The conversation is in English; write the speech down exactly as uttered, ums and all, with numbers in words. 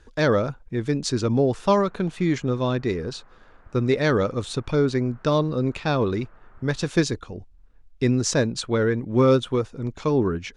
Error evinces a more thorough confusion of ideas than the error of supposing Donne and Cowley metaphysical, in the sense wherein Wordsworth and Coleridge